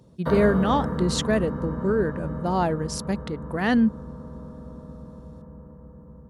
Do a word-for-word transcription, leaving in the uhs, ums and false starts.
He dare not discredit the word of thy respected grand